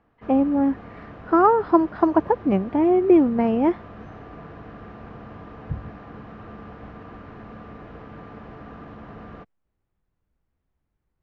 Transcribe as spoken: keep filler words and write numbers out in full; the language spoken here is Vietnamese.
Em ờ, khó không không có thích những cái điều này á.